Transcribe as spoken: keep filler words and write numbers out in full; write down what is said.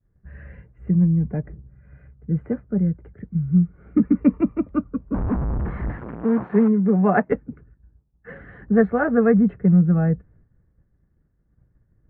Все на меня так. У тебя все в порядке? Угу. Лучше не бывает. Зашла за водичкой, называет.